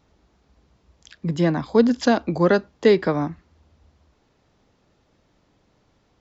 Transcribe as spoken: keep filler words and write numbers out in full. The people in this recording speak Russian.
где находится город тейково